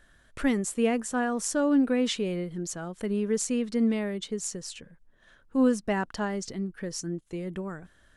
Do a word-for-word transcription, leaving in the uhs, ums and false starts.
Prince the exile so ingratiated himself that he received in marriage his sister, who was baptized and christened Theodora.